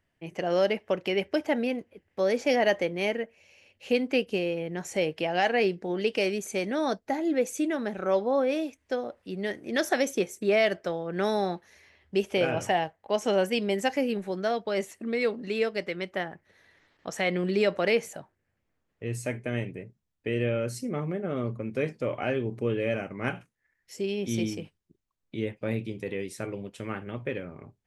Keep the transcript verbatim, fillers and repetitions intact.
administradores, porque después también podés llegar a tener gente que, no sé, que agarra y publica y dice, no, tal vecino me robó esto, y no, y no sabés si es cierto o no, viste, o Claro. sea, cosas así, mensajes infundados puede ser medio un lío que te meta, o sea, en un lío por eso. Exactamente. Pero sí, más o menos con todo esto algo puedo llegar a armar Sí, sí, y, sí. y después hay que interiorizarlo mucho más, ¿no? Pero